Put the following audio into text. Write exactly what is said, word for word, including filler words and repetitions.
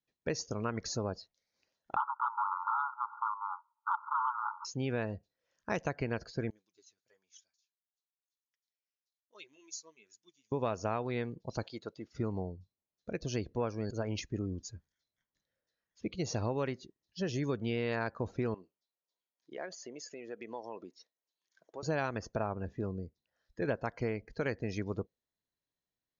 pestro namixovať. Snivé, aj také, nad ktorými budete premýšľať. Mojím úmyslom je vzbudiť vo vás záujem o takýto typ filmov, pretože ich považujem za inšpirujúce. Zvykne sa hovoriť, že život nie je ako film. Ja si myslím, že by mohol byť. Pozeráme správne filmy, teda také, ktoré ten život